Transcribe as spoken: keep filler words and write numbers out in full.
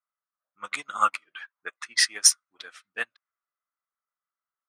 McGinn argued that Theseus would have bent